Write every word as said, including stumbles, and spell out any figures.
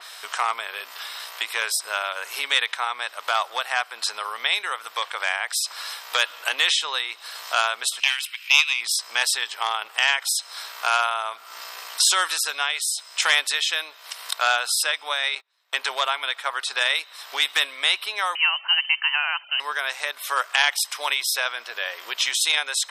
who commented, because uh, he made a comment about what happens in the remainder of the book of Acts. But initially, uh, Mister Terrence McNeely's message on Acts uh, served as a nice transition, uh, segue into what I'm going to cover today. We've been making our... We're going to head for Acts twenty-seven today, which you see on the screen.